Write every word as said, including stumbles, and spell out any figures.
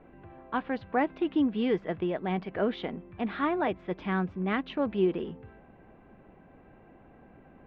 offers breathtaking views of the Atlantic Ocean and highlights the town's natural beauty.